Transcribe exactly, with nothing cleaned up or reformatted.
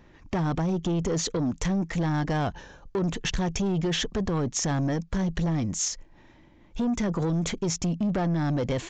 Dabei geht es um Tanklager und strategisch bedeutsame Pipelines. Hintergrund ist die Übernahme der